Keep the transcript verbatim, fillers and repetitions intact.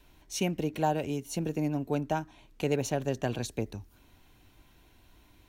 siempre y claro y siempre teniendo en cuenta que debe ser desde el respeto.